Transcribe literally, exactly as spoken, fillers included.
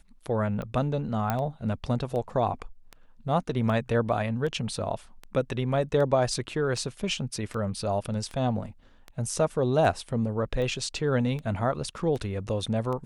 for an abundant Nile and a plentiful crop, not that he might thereby enrich himself, but that he might thereby secure a sufficiency for himself and his family, and suffer less from the rapacious tyranny and heartless cruelty of those never